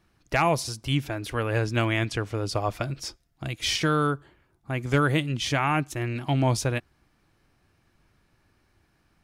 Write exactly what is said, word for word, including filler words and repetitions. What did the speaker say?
Dallas's defense really has no answer for this offense. Like, sure, like they're hitting shots and almost at an